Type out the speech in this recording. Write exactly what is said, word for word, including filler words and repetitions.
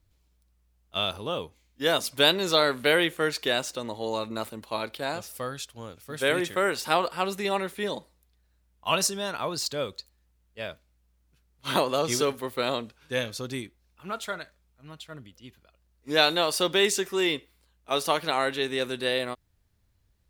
Uh, hello. Yes, Ben is our very first guest on the Whole Lot of Nothing podcast. The first one. First Very feature. first. How how does the honor feel? Honestly, man, I was stoked. Yeah. Wow, that was he so was, profound. Damn, so deep. I'm not trying to I'm not trying to be deep about it. Yeah, no, so basically, I was talking to R J the other day, and